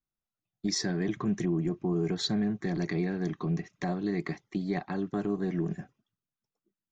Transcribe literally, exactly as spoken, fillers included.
Isabel contribuyó poderosamente a la caída del condestable de Castilla Álvaro de Luna.